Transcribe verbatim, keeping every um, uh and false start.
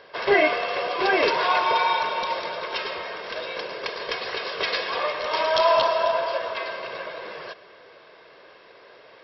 six three.